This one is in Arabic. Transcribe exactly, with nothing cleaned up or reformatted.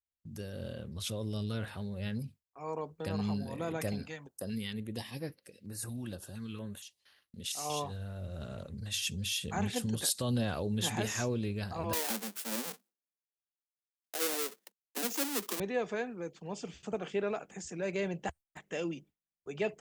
ده ما شاء الله، الله يرحمه يعني. اه ربنا كان يرحمه، لا لا كان كان جامد. كان يعني بيضحكك بسهولة، فاهم؟ اللي هو مش مش اه آه، مش مش عارف مش انت ت- مصطنع، او مش تحس. بيحاول يجح- اه يضحكك، فاهم؟ ايوه ايوه، تحس ان الكوميديا فاهم بقت في مصر في الفتره الاخيره، لا تحس ان هي جايه من تحت قوي، واجابه